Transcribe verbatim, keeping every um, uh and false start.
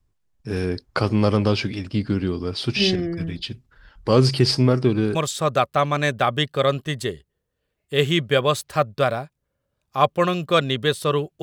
Ee, kadınlardan daha çok ilgi görüyorlar suç işledikleri ହୁଁ için. Bazı kesimlerde öyle ପରାମର୍ଶଦାତାମାନେ ଦାବି କରନ୍ତି ଯେ ଏହି ବ୍ୟବସ୍ଥା ଦ୍ୱାରା ଆପଣଙ୍କ ନିବେଶରୁ